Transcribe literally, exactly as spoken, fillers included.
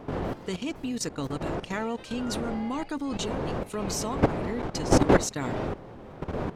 The hit musical about Carole King's remarkable journey from songwriter to superstar.